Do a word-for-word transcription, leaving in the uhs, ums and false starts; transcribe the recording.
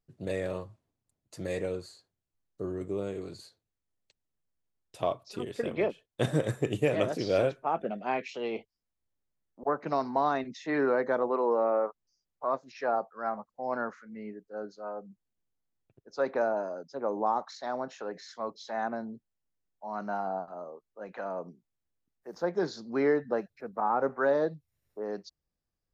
mayo, tomatoes, arugula. It was top tier Sounds pretty good. sandwich. Yeah, Yeah, not too that's that's bad. popping. I'm actually working on mine too. I got a little uh coffee shop around the corner from me that does um it's like a it's like a lock sandwich, like smoked salmon on uh like um it's like this weird like ciabatta bread. It's